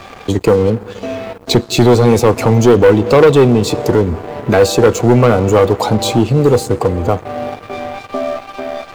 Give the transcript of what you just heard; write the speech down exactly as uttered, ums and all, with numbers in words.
일 경우엔, 즉 지도상에서 경주에 멀리 떨어져 있는 집들은 날씨가 조금만 안 좋아도 관측이 힘들었을 겁니다.